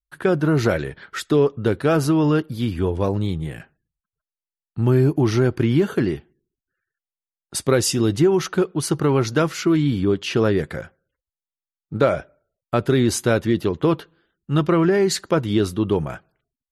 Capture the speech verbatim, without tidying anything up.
слегка дрожали, что доказывало ее волнение. «Мы уже приехали?» — спросила девушка у сопровождавшего ее человека. «Да», — отрывисто ответил тот, направляясь к подъезду дома.